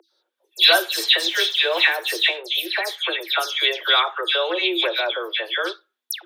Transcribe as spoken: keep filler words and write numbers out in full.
Does the sensor still have the same defects when it comes to interoperability with other vendors?